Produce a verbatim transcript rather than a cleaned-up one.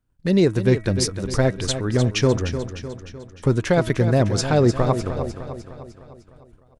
Many of the victims of the practice were young children, for the traffic in them was highly profitable.